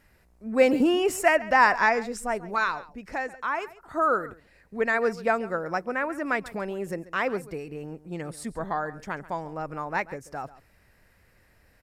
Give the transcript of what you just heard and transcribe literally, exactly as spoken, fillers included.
when he said that, I was just like, wow, because I've heard when I was younger, like when I was in my twenties and I was dating, you know, super hard and trying to fall in love and all that good stuff,